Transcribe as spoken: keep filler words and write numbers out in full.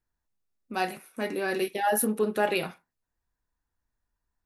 Vale, vale, vale, ya vas un punto arriba.